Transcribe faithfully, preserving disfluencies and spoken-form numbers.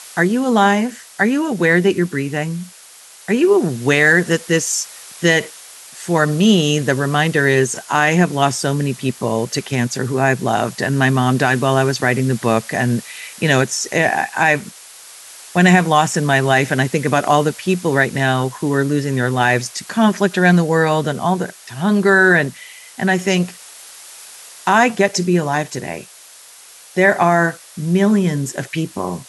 Are you alive? Are you aware that you're breathing? Are you aware that this, that for me, the reminder is I have lost so many people to cancer who I've loved. And my mom died while I was writing the book. And, you know, it's, I've, when I have loss in my life and I think about all the people right now who are losing their lives to conflict around the world and all the to hunger. And, and I think I get to be alive today. There are millions of people